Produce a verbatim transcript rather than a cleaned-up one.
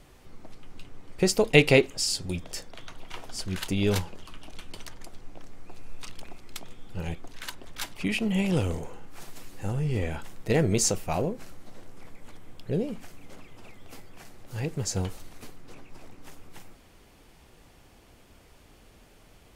Pistol, A K, sweet. Sweet deal. Alright. Fusion Halo. Hell yeah. Did I miss a follow? Really? I hate myself.